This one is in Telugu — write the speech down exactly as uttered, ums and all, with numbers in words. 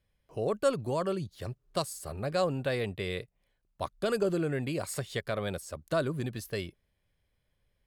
హోటల్ గోడలు ఎంత సన్నగా ఉంటాయంటే, పక్కన గదుల నుండి అసహ్యకరమైన శబ్దాలు వినిపిస్తాయి.